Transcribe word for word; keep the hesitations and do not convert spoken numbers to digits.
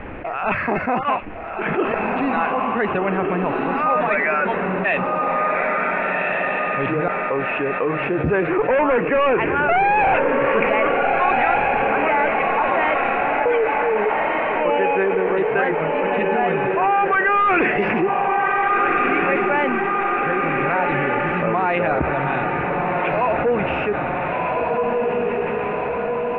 Jesus fucking Christ, I went half my health. Oh my god. Ed. Oh shit, oh shit, say, oh my god! I'm dead. I'm dead. I'm dead. Okay, say the right thing. What you doing? Oh my god! My friend. Craven, get out of here. This is my half of the map. Oh, holy shit.